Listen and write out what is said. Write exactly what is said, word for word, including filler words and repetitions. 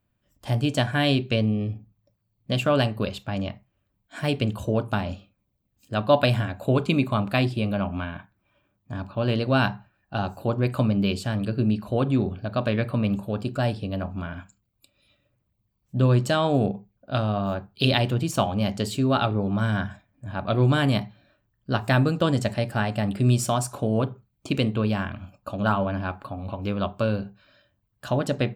แทนที่จะให้เป็น natural language ไปเนี่ยให้เป็นโค้ดไปแล้วก็ไปหาโค้ดที่มีความใกล้เคียงกันออกมานะครับเขาเลยเรียกว่าเอ่อ code recommendation ก็คือมีโค้ดอยู่แล้วก็ไป recommend โค้ดที่ใกล้เคียงกันออกมาโดยเจ้าเอ่อ เอ ไอ ตัวที่สองเนี่ยจะชื่อว่า Aroma นะครับ Aroma เนี่ยหลักการเบื้องต้นเนี่ยจะคล้ายๆกันคือมี source code ที่เป็นตัวอย่างของเรานะครับของของ developer เขาก็จะไป